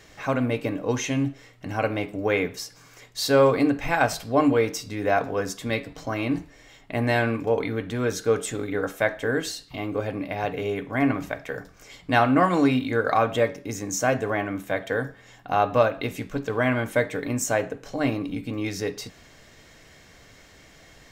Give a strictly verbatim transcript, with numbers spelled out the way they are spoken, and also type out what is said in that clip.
how to make an ocean and how to make waves. So in the past, one way to do that was to make a plane, and then what you would do is go to your effectors and go ahead and add a random effector. Now normally your object is inside the random effector, uh, but if you put the random effector inside the plane, you can use it to